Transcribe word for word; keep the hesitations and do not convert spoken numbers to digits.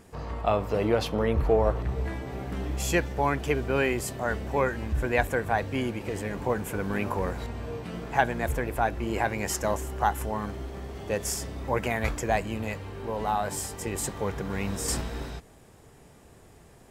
of the U S Marine Corps. Shipborne capabilities are important for the F thirty-five B because they're important for the Marine Corps. Having the F thirty-five B, having a stealth platform that's organic to that unit will allow us to support the Marines.